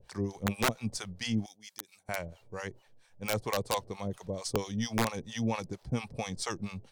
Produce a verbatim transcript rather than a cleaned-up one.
through and wanting to be what we didn't have, right? And that's what I talked to Mike about. So you wanted you wanted to pinpoint certain